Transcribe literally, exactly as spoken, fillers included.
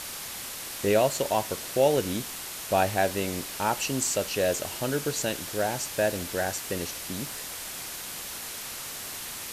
They also offer quality by having options such as one hundred percent grass-fed and grass-finished beef,